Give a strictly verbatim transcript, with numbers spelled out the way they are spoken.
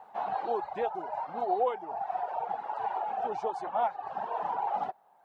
o dedo no olho do Josimar.